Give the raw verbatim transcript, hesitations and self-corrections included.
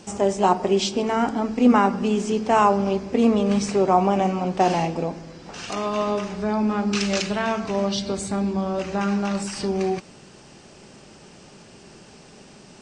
Astăzi la Priștina, în prima vizită a unui prim-ministru român în Muntenegru. Uh, veoma mi je drago što sam danas u